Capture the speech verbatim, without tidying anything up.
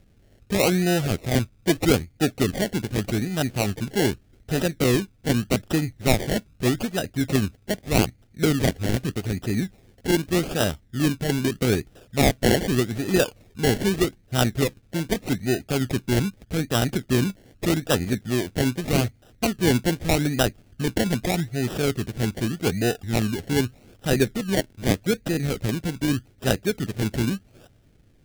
Theo ông Ngô Hải Thon, Cục trưởng Cục Kiểm soát Thủ tục Hành chính Văn phòng Chính phủ, thời gian tới cần tập trung rà soát, cấu trúc lại quy trình, cắt giảm, đơn giản hóa thủ tục hành chính trên cơ sở liên thông điện tử và có sử dụng dữ liệu để xây dựng hoàn thiện cung cấp dịch vụ công trực tuyến, thanh toán trực tuyến trên cổng dịch vụ công quốc gia, tăng cường công khai minh bạch. một trăm phần trăm hồ sơ thủ tục hành chính của bộ ngành địa phương phải được tiếp nhận giải quyết trên hệ thống thông tin giải quyết thủ tục hành chính.